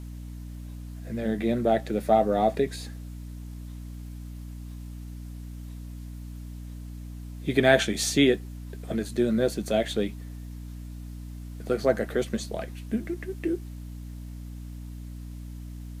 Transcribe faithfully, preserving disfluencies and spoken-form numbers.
And there again, back to the fiber optics. You can actually see it when it's doing this. It's actually, it looks like a Christmas light. Doo, doo, doo, doo.